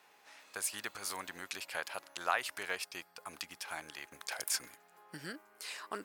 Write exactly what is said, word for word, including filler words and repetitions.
dass jede Person die Möglichkeit hat, gleichberechtigt am digitalen Leben teilzunehmen. Mhm. Und